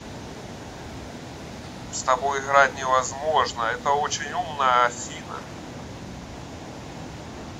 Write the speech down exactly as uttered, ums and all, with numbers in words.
С тобой играть невозможно. Это очень умная Афина.